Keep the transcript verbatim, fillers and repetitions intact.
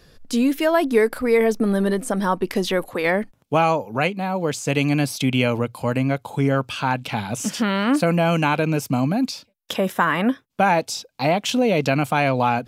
Do you feel like your career has been limited somehow because you're queer? Well, right now we're sitting in a studio recording a queer podcast. Mm-hmm. So no, not in this moment. Okay, fine. But I actually identify a lot